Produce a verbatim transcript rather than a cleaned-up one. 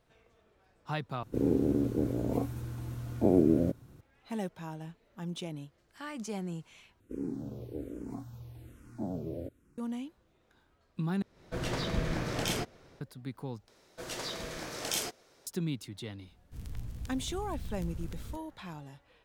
Hi, Paula. Hello, Paula. I'm Jenny. Hi, Jenny. Your name? My name is to be called. Nice to meet you, Jenny. I'm sure I've flown with you before, Paula.